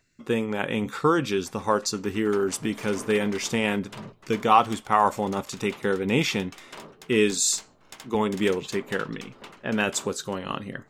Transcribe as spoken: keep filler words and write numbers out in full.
thing that encourages the hearts of the hearers because they understand the God who's powerful enough to take care of a nation is going to be able to take care of me. And that's what's going on here.